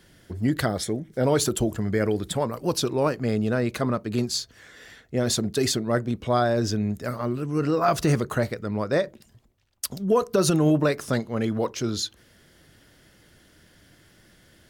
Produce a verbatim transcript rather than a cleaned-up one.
Newcastle, and I used to talk to him about it all the time. Like, what's it like, man? You know, you're coming up against, you know, some decent rugby players, and I would love to have a crack at them like that. What does an All Black think when he watches